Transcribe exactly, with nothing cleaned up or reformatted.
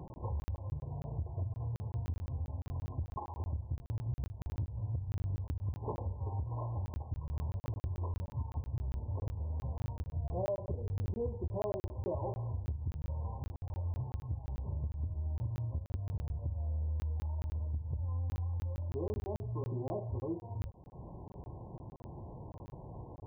Here's the car itself. Very nice looking, actually.